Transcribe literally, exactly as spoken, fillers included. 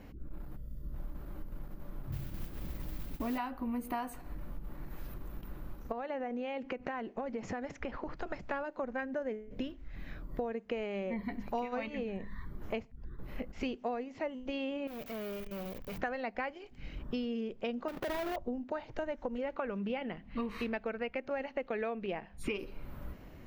Hola, ¿cómo estás? Hola Daniel, ¿qué tal? Oye, ¿sabes que justo me estaba acordando de ti? Porque hoy, bueno. es, sí, hoy salí, eh, estaba en la calle y he encontrado un puesto de comida colombiana. Uf. Y me acordé que tú eres de Colombia. Sí.